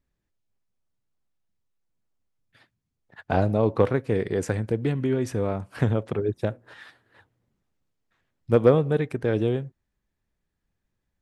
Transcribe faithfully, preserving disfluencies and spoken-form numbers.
Ah, no, corre que esa gente es bien viva y se va a aprovechar. Nos vemos, Mary, que te vaya bien.